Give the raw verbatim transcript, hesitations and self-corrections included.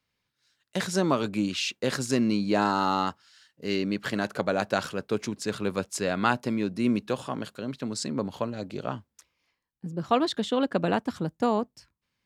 איך זה מרגיש? איך זה נהיה אה, מבחינת קבלת ההחלטות שהוא צריך לבצע? מה אתם יודעים מתוך המחקרים שאתם עושים במכון להגירה? אז בכל מה שקשור לקבלת החלטות,